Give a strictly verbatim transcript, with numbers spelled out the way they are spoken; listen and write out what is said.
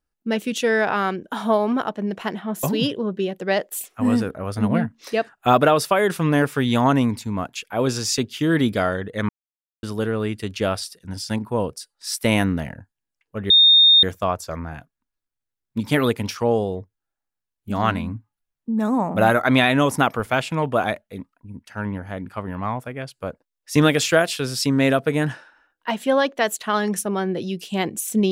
My future um, home up in the penthouse oh. suite will be at the Ritz. I wasn't, I wasn't mm-hmm. aware. Yep. Uh, but I was fired from there for yawning too much. I was a security guard, and my was literally to just, and this is in quotes, stand there. What are your, your thoughts on that? You can't really control yawning. No. But I don't, I mean, I know it's not professional, but I, I you can turn your head and cover your mouth, I guess. But seem like a stretch? Does it seem made up again? I feel like that's telling someone that you can't sneeze